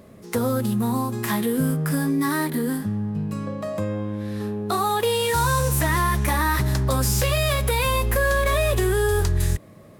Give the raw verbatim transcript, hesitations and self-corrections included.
どりも軽くなる。オリオン座が教えてくれる。